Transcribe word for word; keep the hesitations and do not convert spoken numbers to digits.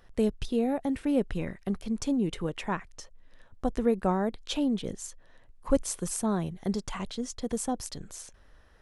They appear and reappear and continue to attract. But the regard changes, quits the sign, and attaches to the substance.